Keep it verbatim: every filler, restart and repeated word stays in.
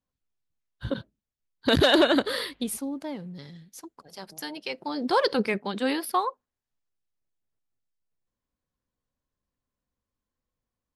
いそうだよね。そっか。じゃあ普通に結婚、誰と結婚？女優さん？